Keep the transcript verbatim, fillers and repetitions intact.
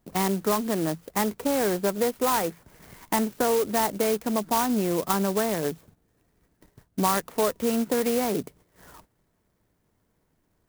and drunkenness and cares of this life, and so that day come upon you unawares. Mark fourteen thirty-eight.